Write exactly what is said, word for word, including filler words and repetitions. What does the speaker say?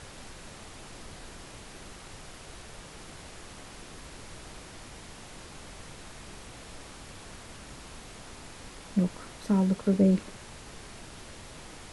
Yok, sağlıklı değil.